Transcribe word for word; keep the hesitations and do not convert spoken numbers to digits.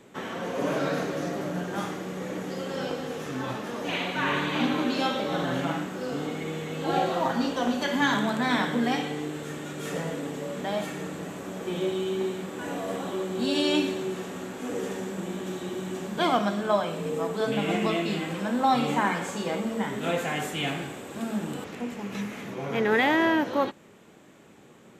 คนเดียวเป็นอะไรวะโอ้นี่ตอนนี้จะห้าหัวหน้าคุณเล็กได้ยี่ได้ว่ามันลอยว่าเบื้องแต่มันก็ตีมันลอยสายเสียงนี่น่ะลอยสายเสียงอืมไอ้หนูเนี่ยกบ